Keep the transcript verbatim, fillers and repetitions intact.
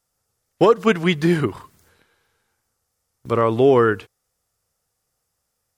What would we do? But our Lord